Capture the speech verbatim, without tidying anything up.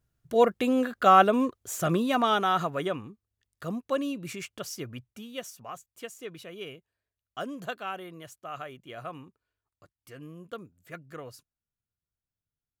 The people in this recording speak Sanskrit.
पोर्टिङ्ग्कालं समीयमानाः वयं कम्पनीविशिष्टस्य वित्तीयस्वास्थ्यस्य विषये अन्धकारे न्यस्ताः इति अहम् अत्यन्तं व्यग्रोऽस्मि।